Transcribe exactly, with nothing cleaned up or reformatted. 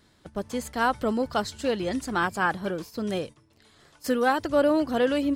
पच्चीस का प्रमुख अस्ट्रेलियन समाचारहरू सुन्ने। सुरुवात गरौं घरेलु हिम